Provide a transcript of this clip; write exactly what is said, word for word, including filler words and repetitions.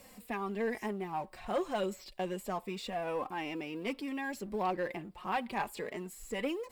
founder and now co-host of The Selfie Show. I am a N I C U nurse, blogger, and podcaster, and sitting